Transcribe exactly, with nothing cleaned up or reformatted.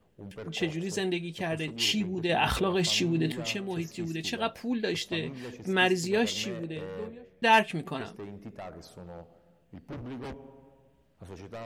چجوری زندگی کرده، چی بوده، اخلاقش چی بوده، تو چه محیطی بوده، چقدر پول داشته، مریضیاش چی بوده، درک میکنم.